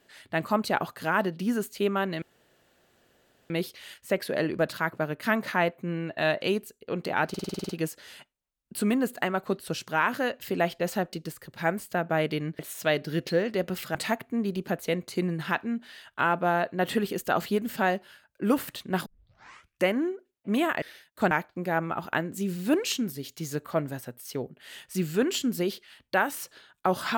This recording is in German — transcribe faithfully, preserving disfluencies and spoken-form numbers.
dann kommt ja auch gerade dieses Thema, nämlich sexuell übertragbare Krankheiten, äh, AIDS und derartiges, zumindest einmal kurz zur Sprache, vielleicht deshalb die Diskrepanz da bei den zwei Drittel der Befragten, die die Patientinnen hatten. Aber natürlich ist da auf jeden Fall Luft nach oben. Denn mehr als Kontakten gaben auch an, sie wünschen sich diese Konversation. Sie wünschen sich, dass auch